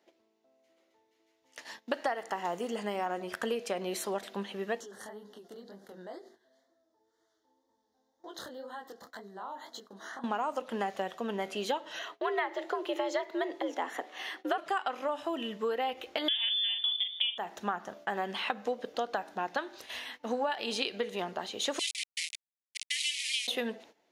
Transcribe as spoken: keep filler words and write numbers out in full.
بالطريقه هذه. لهنايا راني قليت يعني صورت لكم الحبيبات الاخرين كي قريب نكمل، وتخليوها تتقلى راح تجيكم حمراء. درك نعطيها لكم النتيجه ونعطي لكم كيفاش جات من الداخل. دركا نروحوا للبوراك تاع الطماطم. انا نحبه بالطو تاع الطماطم، هو يجي بالفيونداشي. شوفوا شويه